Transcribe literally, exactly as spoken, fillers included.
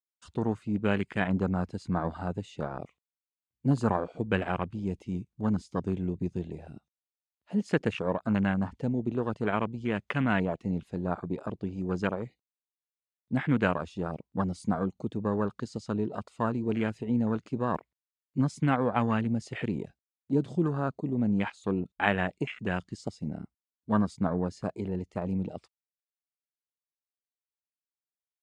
يخطر في بالك عندما تسمع هذا الشعر؟ نزرع حب العربية ونستظل بظلها. هل ستشعر أننا نهتم باللغة العربية كما يعتني الفلاح بأرضه وزرعه؟ نحن دار أشجار، ونصنع الكتب والقصص للأطفال واليافعين والكبار. نصنع عوالم سحرية يدخلها كل من يحصل على إحدى قصصنا، ونصنع وسائل لتعليم الأطفال